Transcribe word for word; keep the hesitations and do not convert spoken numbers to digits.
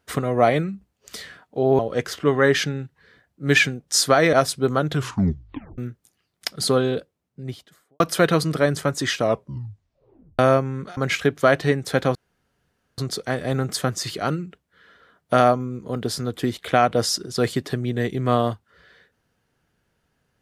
von Orion. Und Exploration Mission zwei, erste bemannte Flug, soll nicht vor zwanzig dreiundzwanzig starten. Ähm, man strebt weiterhin zwanzig einundzwanzig an. Ähm, und es ist natürlich klar, dass solche Termine immer